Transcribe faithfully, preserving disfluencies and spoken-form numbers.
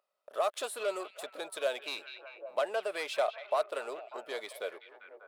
రాక్షసులను చిత్రించడానికి మన్మథవేష పాత్రను ఉపయోగిస్తారు.